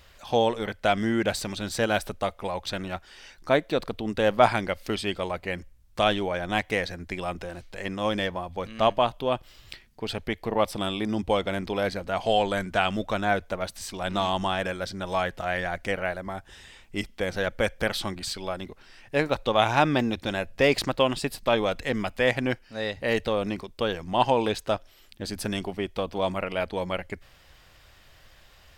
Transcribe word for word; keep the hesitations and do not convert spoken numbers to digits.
Hall yrittää myydä semmoisen selästä taklauksen, ja kaikki, jotka tuntee vähänkään fysiikan lakien tajua ja näkee sen tilanteen, että ei, noin ei vaan voi mm. tapahtua, kun se pikku ruotsalainen linnunpoikainen tulee sieltä ja Hall lentää muka näyttävästi sillä mm. naamaa edellä sinne laitaan ja jää keräilemään itteensä, ja Petterssonkin sillä niin kuin, eikä katsoa vähän hämmennytynä, että teiks mä ton, sit se tajuaa, että en mä tehnyt, niin. ei toi on, niin kuin, toi on mahdollista, ja sit se niin kuin viittoo tuomarille ja tuomarikin